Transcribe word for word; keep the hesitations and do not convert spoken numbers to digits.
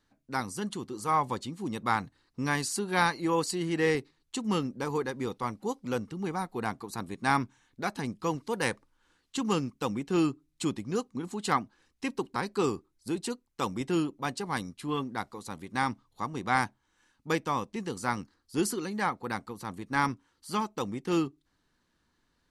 Đảng Dân Chủ Tự do và Chính phủ Nhật Bản, ngài Suga Yoshihide chúc mừng Đại hội đại biểu toàn quốc lần thứ mười ba của Đảng Cộng sản Việt Nam đã thành công tốt đẹp. Chúc mừng Tổng Bí thư, Chủ tịch nước Nguyễn Phú Trọng tiếp tục tái cử giữ chức Tổng Bí thư Ban Chấp hành Trung ương Đảng Cộng sản Việt Nam khóa mười ba, bày tỏ tin tưởng rằng dưới sự lãnh đạo của Đảng Cộng sản Việt Nam do Tổng Bí thư